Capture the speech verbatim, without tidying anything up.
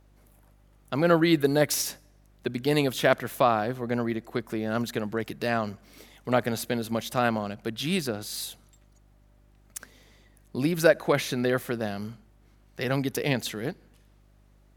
I'm going to read the next, the beginning of chapter five. We're going to read it quickly, and I'm just going to break it down. We're not going to spend as much time on it. But Jesus leaves that question there for them. They don't get to answer it.